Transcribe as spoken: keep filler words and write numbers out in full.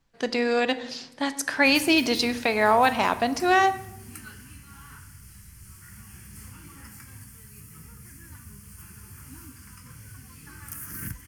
The dude. That's crazy. Did you figure out what happened to it?